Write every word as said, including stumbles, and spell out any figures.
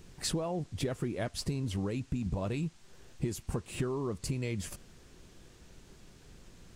Maxwell, Jeffrey Epstein's rapey buddy, his procurer of teenage